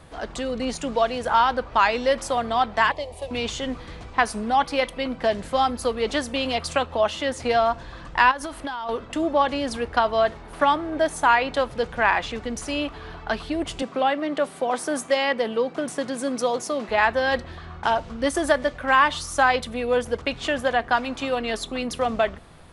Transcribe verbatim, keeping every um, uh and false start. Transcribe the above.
to these two bodies are the pilots or not, that information has not yet been confirmed. So we are just being extra cautious here. As of now, two bodies recovered from the site of the crash. You can see a huge deployment of forces there. The local citizens also gathered. Uh, this is at the crash site, viewers. The pictures that are coming to you on your screens from Bad